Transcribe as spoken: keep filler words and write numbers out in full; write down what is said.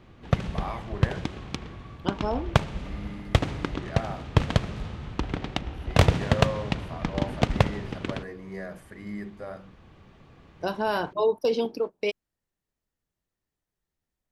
de barro, né? Aham. E a feijão, farofa deles, a bananinha frita. Aham. Ou feijão tropeiro.